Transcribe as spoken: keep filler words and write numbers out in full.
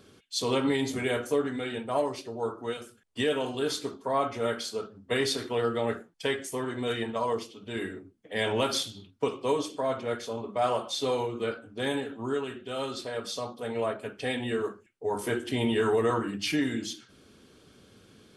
So that means we have thirty million dollars to work with, get a list of projects that basically are going to take thirty million dollars to do. And let's put those projects on the ballot so that then it really does have something like a ten year or fifteen year, whatever you choose,